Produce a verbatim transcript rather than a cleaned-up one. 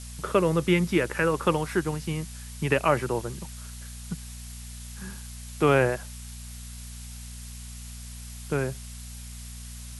科隆的边界开到科隆市中心，你得二十多分钟。对，对。